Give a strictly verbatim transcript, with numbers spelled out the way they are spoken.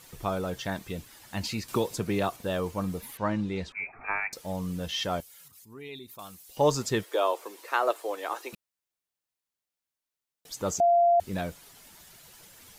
Polo champion, and she's got to be up there with one of the friendliest on the show. Really fun, positive girl from California. I think does, you know,